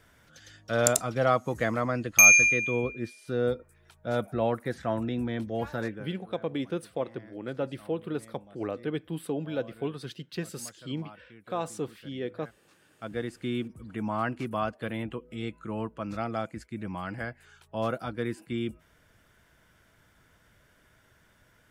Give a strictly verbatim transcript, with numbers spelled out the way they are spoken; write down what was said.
अगर आपको कैमरामैन दिखा सके तो इस plot के surrounding में बहुत सारे vin cu capabilități foarte bune, dar defaulturile scapula. Trebuie tu să umbli la default, să știi ce să schimbi ca să fie ca अगर इसकी डिमांड की बात करें तो एक करोड़ पंद्रह लाख इसकी डिमांड है और अगर इसकी